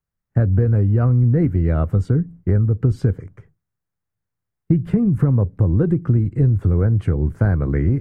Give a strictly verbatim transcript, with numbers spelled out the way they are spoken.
had been a young Navy officer in the Pacific. He came from a politically influential family